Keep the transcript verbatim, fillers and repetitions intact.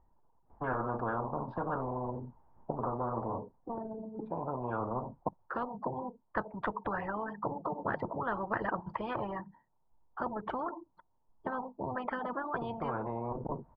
Nhiều độ tuổi không? Chắc là không có bao tuổi. Ừ, chắc là nhiều đúng không? Không, cũng tầm chục tuổi thôi, cũng cũng gọi cũng là gọi là ở một thế hệ hơn một chút, nhưng mà cũng bình thường thì vẫn gọi nhìn tuổi thì